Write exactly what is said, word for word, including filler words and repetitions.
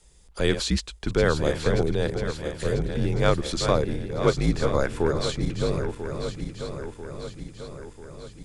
I have ceased to bear my family name, and being out of society, what need have I for a sweet name?